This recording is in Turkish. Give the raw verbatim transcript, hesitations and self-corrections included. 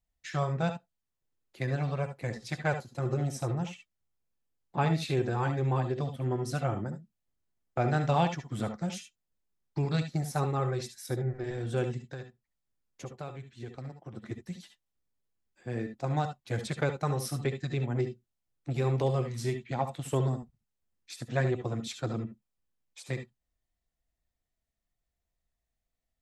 şu anda genel olarak gerçek hayatta tanıdığım insanlar aynı şehirde, aynı mahallede oturmamıza rağmen benden daha çok uzaklar. Buradaki insanlarla işte seninle özellikle çok daha büyük bir yakınlık kurduk ettik. Ee, ama gerçek hayattan asıl beklediğim hani yanımda olabilecek bir hafta sonu işte plan yapalım çıkalım. İşte